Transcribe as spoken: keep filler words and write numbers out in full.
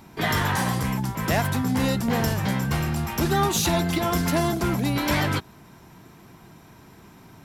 After midnight, we're gonna shake your tambourine.